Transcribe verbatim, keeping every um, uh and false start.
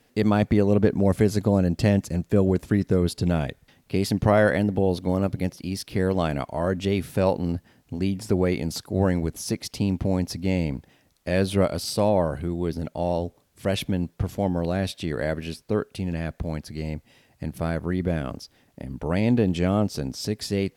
it might be a little bit more physical and intense and filled with free throws tonight. Cason Pryor and the Bulls going up against East Carolina. R J Felton leads the way in scoring with sixteen points a game. Ezra Ausar, who was an all-freshman performer last year, averages thirteen point five points a game and five rebounds. And Brandon Johnson, six eight,